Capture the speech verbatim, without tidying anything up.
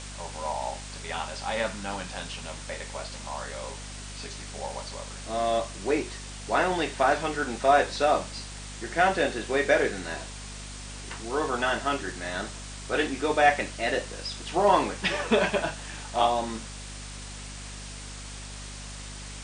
overall, to be honest. I have no intention of beta questing Mario sixty-four whatsoever. Uh, wait. Why only five hundred five subs? Your content is way better than that. We're over nine hundred, man. Why didn't you go back and edit this? What's wrong with you? um...